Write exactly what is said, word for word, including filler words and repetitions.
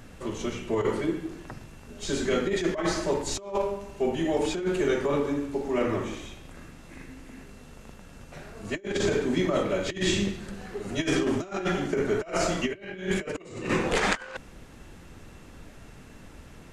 Twórczość poety. Czy zgadniecie Państwo, co pobiło wszelkie rekordy popularności? Wiersze Tuwima dla dzieci w niezrównanej interpretacji Ireny Kwiatkowskiej.